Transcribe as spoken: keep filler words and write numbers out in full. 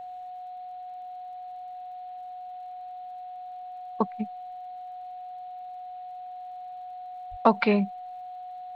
Okay. Okay.